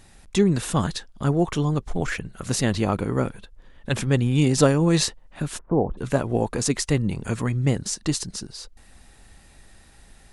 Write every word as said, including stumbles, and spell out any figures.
During the fight, I walked along a portion of the Santiago Road, and for many years I always have thought of that walk as extending over immense distances.